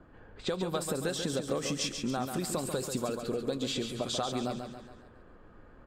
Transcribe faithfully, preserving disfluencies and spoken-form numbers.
Chciałbym Was serdecznie zaprosić na Freestone Festival, który odbędzie się w Warszawie na